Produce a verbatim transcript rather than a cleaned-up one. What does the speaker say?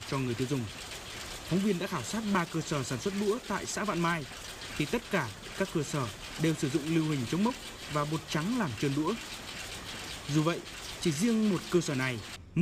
cho người tiêu dùng. Phóng viên đã khảo sát ba cơ sở sản xuất đũa tại xã Vạn Mai, thì tất cả các cơ sở đều sử dụng lưu huỳnh chống mốc và bột trắng làm trơn đũa. Dù vậy, chỉ riêng một cơ sở này